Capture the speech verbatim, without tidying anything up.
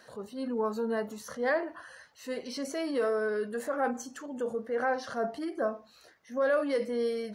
ville ou en zone industrielle. J'essaye euh, de faire un petit tour de repérage rapide. Je vois là où il y a des,